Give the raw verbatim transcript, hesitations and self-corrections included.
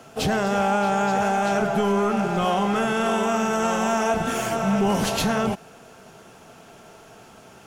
کردون نامرد محکم